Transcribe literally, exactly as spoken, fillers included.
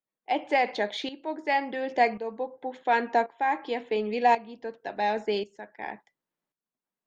Egyszer csak sípok zendültek, dobok puffantak, fáklyafény világította be az éjszakát.